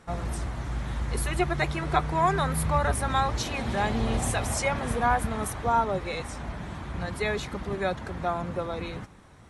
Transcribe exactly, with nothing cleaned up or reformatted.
И судя по таким, как он, он скоро замолчит. Они совсем из разного сплава ведь. Но девочка плывет, когда он говорит.